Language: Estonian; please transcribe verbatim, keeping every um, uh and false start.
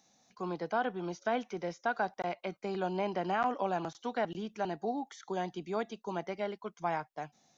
Antibiootikumide tarbimist vältides tagate, et teil on nende näol olemas tugev liitlane puhuks, kui antibiootikume tegelikult vajate.